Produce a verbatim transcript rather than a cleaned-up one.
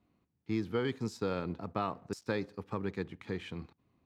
He is very concerned about the state of public education.